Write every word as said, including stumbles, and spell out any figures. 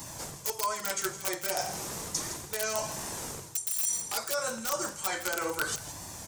a volumetric pipette. Now, I've got another pipette over here.